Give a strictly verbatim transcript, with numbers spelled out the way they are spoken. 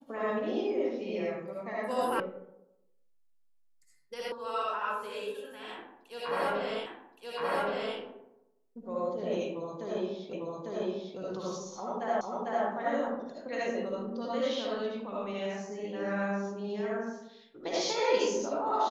Pra mim, minha filha, vou ficar com Vou Deus. depois ao Seixas, né? Eu também, eu também. Voltei, voltei, voltei. Eu tô saudável, saudável. Mas, por exemplo, eu não tô deixando de comer assim as minhas mexerices. Eu gosto.